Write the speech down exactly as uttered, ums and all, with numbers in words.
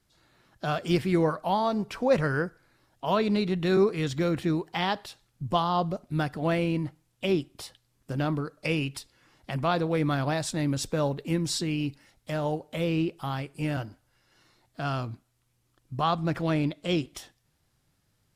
Uh, if you're on Twitter, all you need to do is go to at Bob McLean eight, the number eight. And by the way, my last name is spelled M C L A I N. Uh, Bob McLean eight.